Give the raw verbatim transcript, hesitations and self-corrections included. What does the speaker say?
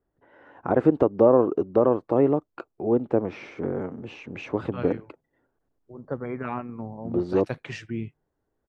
عارف انت الضرر الضرر طايلك، وانت مش مش مش واخد ايوه، بالك. وانت بعيد عنه او ما بالظبط. بتحتكش بيه.